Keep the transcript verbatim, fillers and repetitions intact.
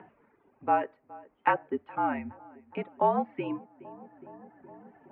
But at the time, it all seemed